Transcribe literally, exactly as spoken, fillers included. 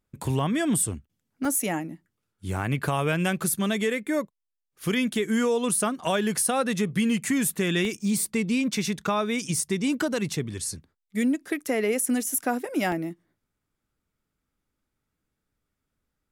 Kullanmıyor musun? Nasıl yani? Yani kahvenden kısmına gerek yok. Frink'e üye olursan aylık sadece bin iki yüz T L'ye istediğin çeşit kahveyi istediğin kadar içebilirsin. Günlük kırk T L'ye sınırsız kahve mi yani?